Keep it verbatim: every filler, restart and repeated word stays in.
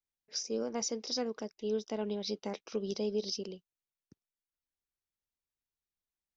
Direcció de Centres Educatius de la Universitat Rovira i Virgili.